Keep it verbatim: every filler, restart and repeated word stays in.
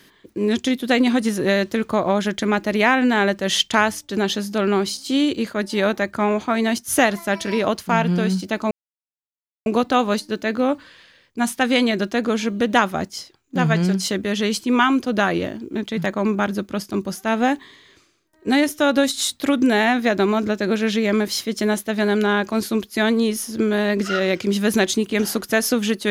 Czyli tutaj nie chodzi tylko o rzeczy materialne, ale też czas czy nasze zdolności i chodzi o taką hojność serca, czyli otwartość mhm. i taką gotowość do tego, nastawienie do tego, żeby dawać. Dawać mhm. od siebie, że jeśli mam, to daję. Czyli taką bardzo prostą postawę. No jest to dość trudne, wiadomo, dlatego, że żyjemy w świecie nastawionym na konsumpcjonizm, gdzie jakimś wyznacznikiem sukcesu w życiu